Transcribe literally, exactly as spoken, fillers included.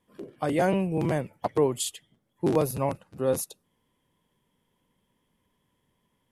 A young woman approached, who was not dressed.